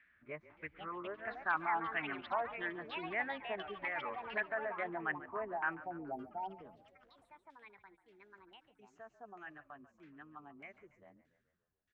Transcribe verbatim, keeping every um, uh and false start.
Guest petroller kasama ang kanyang partner na si Nenay Cantiveros na talaga naman kwela ang kanilang tandem. Isa sa mga napansin ng mga netizen, Isa sa mga napansin ng mga netizen